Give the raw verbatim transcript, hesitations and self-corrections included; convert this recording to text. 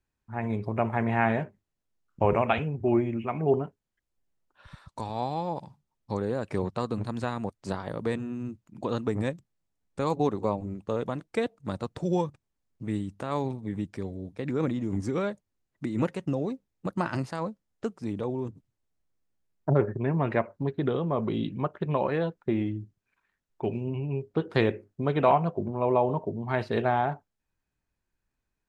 hai nghìn không trăm hai mươi hai á, hồi đó đánh vui lắm luôn á. Có, hồi đấy là kiểu tao từng tham gia một giải ở bên quận Tân Bình ấy. Tao có vô được vòng tới bán kết mà tao thua. Vì tao vì vì kiểu cái đứa mà đi đường giữa ấy bị mất kết nối, mất mạng hay sao ấy, tức gì đâu luôn. Ừ, nếu mà gặp mấy cái đứa mà bị mất kết nối á, thì cũng tức thiệt, mấy cái đó nó cũng lâu lâu nó cũng hay xảy ra á.